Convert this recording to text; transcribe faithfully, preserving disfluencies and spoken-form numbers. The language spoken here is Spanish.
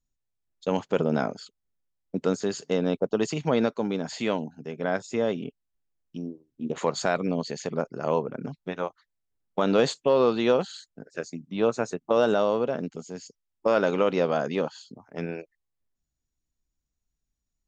somos perdonados. Entonces, en el catolicismo hay una combinación de gracia y, y, y esforzarnos y hacer la, la obra, ¿no? Pero cuando es todo Dios, o sea, si Dios hace toda la obra, entonces toda la gloria va a Dios, ¿no? En,